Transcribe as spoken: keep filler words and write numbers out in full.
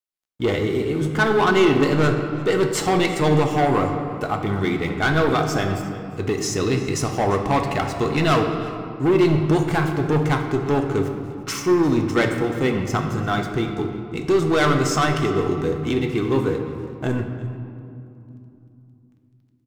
yeah, it, it was kind of what I needed, a bit of a bit of a tonic to all the horror that I've been reading. I know that sounds a bit silly, it's a horror podcast, but you know, reading book after book after book of truly dreadful things happen to nice people, it does wear on the psyche a little bit, even if you love it. And